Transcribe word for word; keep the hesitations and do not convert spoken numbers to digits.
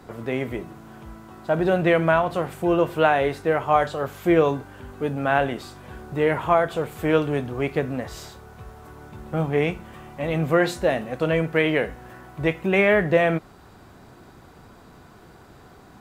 of David. Sabi doon, their mouths are full of lies, their hearts are filled with malice. Their hearts are filled with wickedness. Okay? And in verse ten, ito na yung prayer. Declare them